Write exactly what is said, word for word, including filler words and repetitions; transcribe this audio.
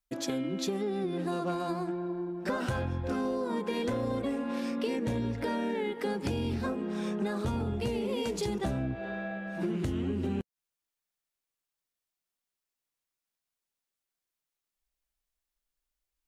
चंचल हवा कहा तो दिलों ने कि मिलकर कभी हम न होंगे जुदा।